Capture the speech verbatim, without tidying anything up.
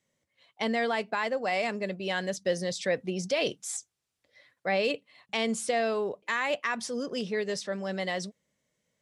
And they're like, by the way, I'm going to be on this business trip, these dates. Right. And so I absolutely hear this from women as